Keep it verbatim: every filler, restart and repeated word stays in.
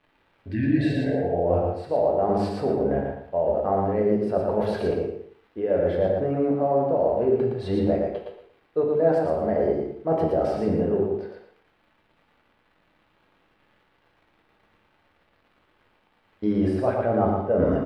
Du lyssnar på Svalans ton av Andrei Sapkowski i översättning av David Zybek. Uppläst av mig, Mattias Linderoth. I svarta natten